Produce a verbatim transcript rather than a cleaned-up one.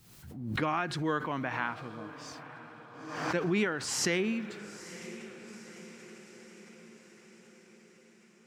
God's work on behalf of us. That we are saved